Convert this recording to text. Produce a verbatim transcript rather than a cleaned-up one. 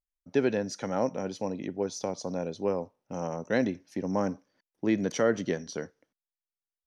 dividends come out. I just want to get your boys' thoughts on that as well. Uh, Grandy, if you don't mind leading the charge again, sir.